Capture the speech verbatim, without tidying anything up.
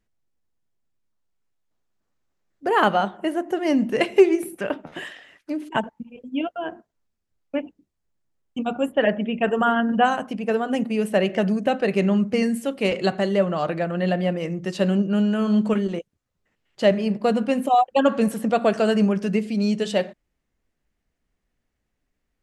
Brava, esattamente, hai visto? Infatti, io... Sì, ma questa è la tipica domanda, tipica domanda in cui io sarei caduta perché non penso che la pelle è un organo nella mia mente, cioè non, non, non collego. Cioè, mi- quando penso a organo penso sempre a qualcosa di molto definito, cioè